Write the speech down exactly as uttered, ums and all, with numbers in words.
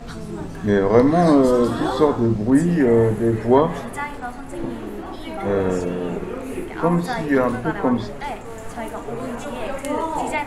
Mais vraiment, euh, toutes sortes de bruits, euh, des voix, euh, comme si un peu comme